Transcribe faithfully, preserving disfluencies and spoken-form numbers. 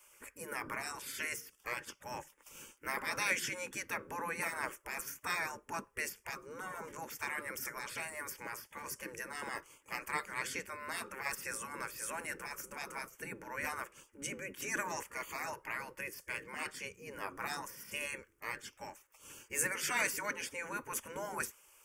и набрал шесть очков. Нападающий Никита Буруянов поставил подпись под новым двухсторонним соглашением с московским «Динамо». Контракт рассчитан на два сезона. В сезоне двадцать два двадцать три Буруянов дебютировал в ка ха эл, провел тридцать пять матчей и набрал семь очков. И завершаю сегодняшний выпуск новость.